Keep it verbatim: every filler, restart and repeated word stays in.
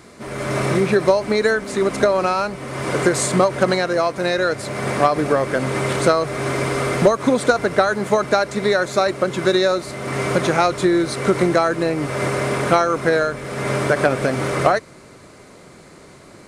Use your voltmeter, see what's going on. If there's smoke coming out of the alternator, it's probably broken. So, more cool stuff at garden fork dot T V, our site. Bunch of videos, bunch of how-tos, cooking, gardening, car repair, that kind of thing. All right.